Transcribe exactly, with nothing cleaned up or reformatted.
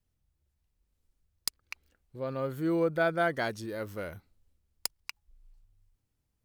Ʋɔnɔviwo dada gadzi eve.